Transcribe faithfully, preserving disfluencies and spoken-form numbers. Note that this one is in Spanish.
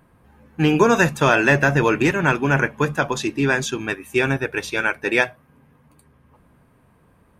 Ninguno de estos atletas devolvieron alguna respuesta positiva en sus mediciones de presión arterial.